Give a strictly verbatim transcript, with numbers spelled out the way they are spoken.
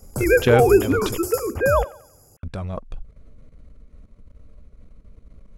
Joe never took a dung up.